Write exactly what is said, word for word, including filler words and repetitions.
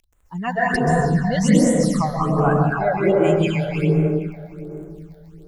Another time, Missus Carter got very angry.